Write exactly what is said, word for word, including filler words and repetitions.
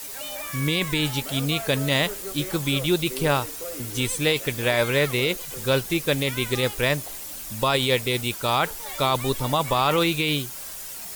में बेयकीनी कन्नै इक वीडियो दिक्खेआ जिसलै इक ड्राइवरै दे गलती कन्नै डिग्गने परैंत्त ब्हाई अड्डे दी कार्ट काबू थमां बाह्‌र होई गेई।